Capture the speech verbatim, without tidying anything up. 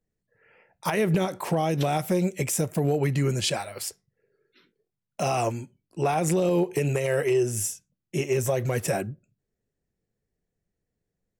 I have not cried laughing except for What We Do in the Shadows. Um, Laszlo in there is is like my Ted.